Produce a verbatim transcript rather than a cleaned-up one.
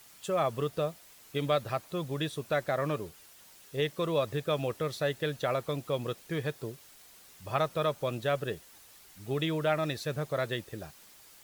ଉଚ୍ଚ ଆବୃତ କିମ୍ବା ଧାତୁ ଗୁଡ଼ି ସୂତା କାରଣରୁ ଏକରୁ ଅଧିକ ମୋଟର ସାଇକେଲ ଚାଳକଙ୍କ ମୃତ୍ୟୁ ହେତୁ ଭାରତର ପଞ୍ଜାବରେ ଗୁଡ଼ି ଉଡ଼ାଣ ନିଷେଧ କରାଯାଇଥିଲା ।